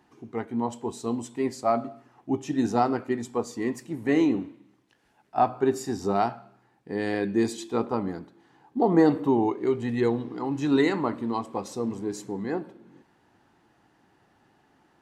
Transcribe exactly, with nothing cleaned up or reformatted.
para que nós possamos, quem sabe, utilizar naqueles pacientes que venham a precisar é, deste tratamento. Momento, eu diria, um, é um dilema que nós passamos nesse momento.